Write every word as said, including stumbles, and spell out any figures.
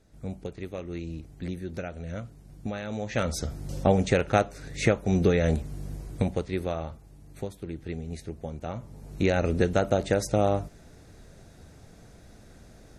împotriva lui Liviu Dragnea, mai am o șansă. Au încercat și acum doi ani împotriva fostului prim-ministru Ponta, iar de data aceasta